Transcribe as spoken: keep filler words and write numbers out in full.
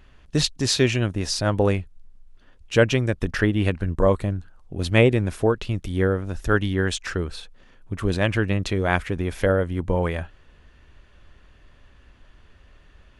This decision of the Assembly, judging that the treaty had been broken, was made in the fourteenth year of the Thirty Years' Truce, which was entered into after the affair of Euboea.